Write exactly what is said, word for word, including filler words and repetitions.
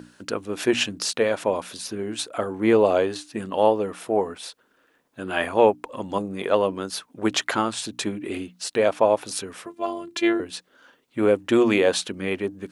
of efficient staff officers are realized in all their force, and I hope among the elements which constitute a staff officer for volunteers, you have duly estimated the